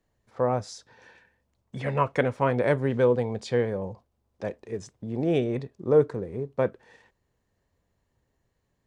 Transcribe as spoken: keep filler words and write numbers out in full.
For us, you're not going to find every building material that is you need locally, but